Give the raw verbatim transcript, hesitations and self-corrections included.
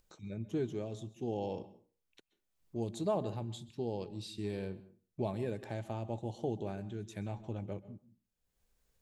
可能最主要是做，我知道的他们是做一些网页的开发，包括后端，就是前端、后端标